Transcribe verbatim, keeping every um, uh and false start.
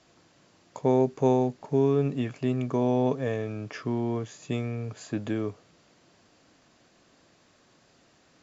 Koh Poh Koon Evelyn Goh and Choor Singh Sidhu